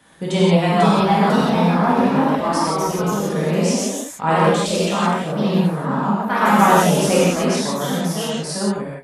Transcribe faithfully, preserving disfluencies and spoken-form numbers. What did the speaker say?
Virginia had not had the possibility of grace, either to take charge of me or not, finding a safe place for her and sober.